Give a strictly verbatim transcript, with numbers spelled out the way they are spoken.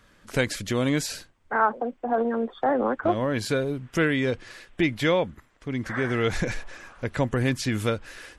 Thanks for joining us. Oh, thanks for having me on the show, Michael. No worries. Uh, very uh, big job putting together a, a comprehensive uh,